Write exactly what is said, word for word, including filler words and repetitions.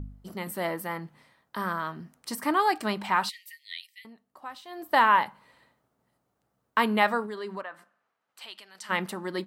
weaknesses and um, just kind of like my passions in life and questions that I never really would have taken the time to really